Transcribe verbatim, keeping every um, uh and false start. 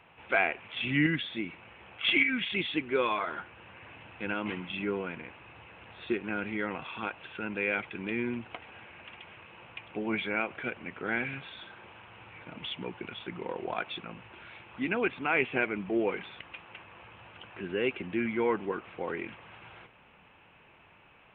fat, juicy, juicy cigar, and I'm enjoying it. Sitting out here on a hot Sunday afternoon. Boys are out cutting the grass. And I'm smoking a cigar watching them. You know it's nice having boys, because they can do yard work for you.